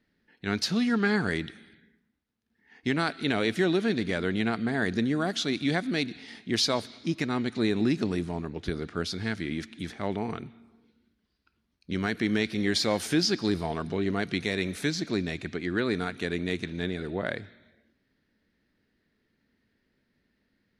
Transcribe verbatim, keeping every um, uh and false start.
You know, until you're married, you're not, you know, if you're living together and you're not married, then you're actually, you haven't made yourself economically and legally vulnerable to the other person, have you? You've, you've held on. You might be making yourself physically vulnerable. You might be getting physically naked, but you're really not getting naked in any other way.